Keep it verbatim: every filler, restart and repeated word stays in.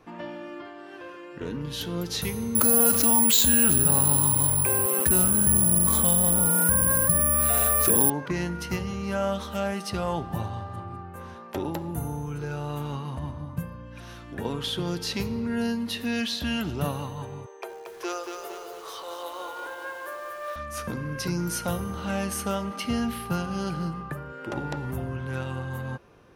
人说情歌总是老的好，走遍天涯海角忘不了。我说情人却是老的好，曾经沧海桑田分不了。